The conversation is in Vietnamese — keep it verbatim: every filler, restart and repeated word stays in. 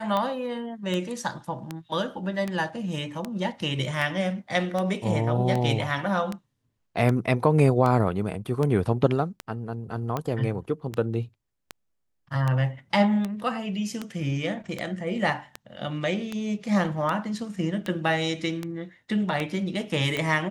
nói về cái sản phẩm mới của bên anh là cái hệ thống giá kệ để hàng ấy, em em có biết cái hệ thống giá kệ để Ồ, hàng đó không? em em có nghe qua rồi nhưng mà em chưa có nhiều thông tin lắm. Anh anh anh nói cho em nghe một chút thông tin đi. À vậy em có hay đi siêu thị á, thì em thấy là ờ, mấy cái hàng hóa trên siêu thị nó trưng bày trên trưng bày trên những cái kệ để hàng